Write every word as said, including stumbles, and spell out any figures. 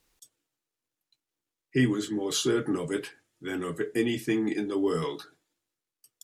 He was more certain of it than of anything in the world.